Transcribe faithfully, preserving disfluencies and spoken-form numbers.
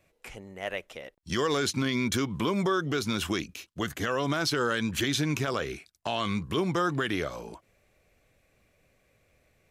Connecticut. You're listening to Bloomberg Business Week with Carol Massar and Jason Kelly on Bloomberg Radio.